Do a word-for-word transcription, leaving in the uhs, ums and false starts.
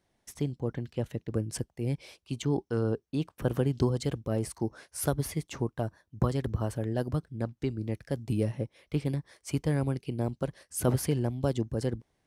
इससे इम्पोर्टेंट क्या फैक्ट बन सकते हैं कि जो एक फरवरी दो हज़ार बाईस को सबसे छोटा बजट भाषण लगभग नब्बे मिनट का दिया है, ठीक है ना। सीतारमण के नाम पर सबसे लंबा जो बजट